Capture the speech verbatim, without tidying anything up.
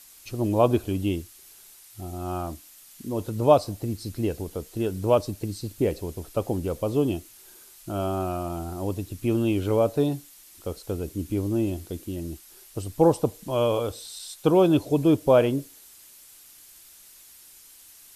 Причем молодых людей. Ну, это двадцать-тридцать лет, вот двадцать-тридцать пять, вот в таком диапазоне. Вот эти пивные животы, как сказать, не пивные, какие они. Просто, просто стройный худой парень.